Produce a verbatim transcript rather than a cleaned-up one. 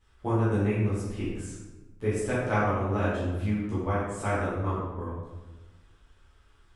one of the nameless peaks. They stepped out on a ledge and viewed the white, silent mountain world.